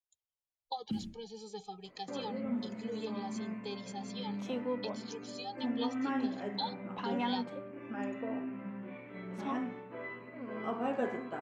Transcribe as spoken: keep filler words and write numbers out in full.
Otros procesos de fabricación incluyen la sinterización, extrusión de plásticos o doblado.